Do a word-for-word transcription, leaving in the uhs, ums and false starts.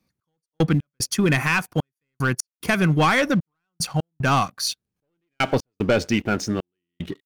Opened up as two and a half point favorites. Kevin, why are the Browns home dogs? Indianapolis has the best defense in the league,